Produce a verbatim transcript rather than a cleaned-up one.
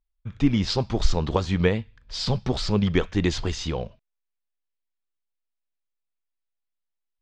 Télé cent pour cent droits humains, cent pour cent liberté d'expression.